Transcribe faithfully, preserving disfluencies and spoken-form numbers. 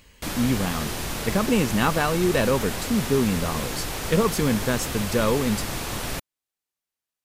E-Round. The company is now valued at over two billion dollars. It hopes to invest the dough into